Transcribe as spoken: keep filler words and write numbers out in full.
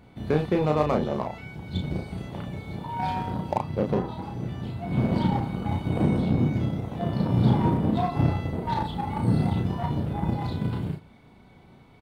全然ならないんだな。あ、ありがとう。